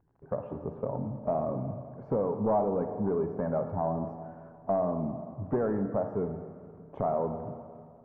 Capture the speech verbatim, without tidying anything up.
crushes this film. Um, so a lot of like really standout talents. Um, very impressive child